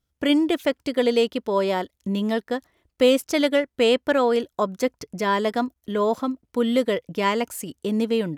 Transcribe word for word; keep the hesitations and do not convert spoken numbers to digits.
Print ഇഫക്റ്റുകളിലേക്ക് പോയാൽ, നിങ്ങൾക്ക് പേസ്റ്റലുകൾ paper oil object ജാലകം ലോഹം പുല്ലുകൾ ഗാലക്സി എന്നിവയുണ്ട്.